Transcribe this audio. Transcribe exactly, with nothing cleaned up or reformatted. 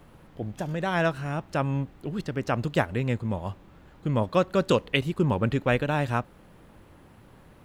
ผมจำไม่ได้แล้วครับจำอุ้ยจะไปจำทุกอย่างได้ไงคุณหมอคุณหมอก็ก็จดไอ้ที่คุณหมอบันทึกไว้ก็ได้ครับ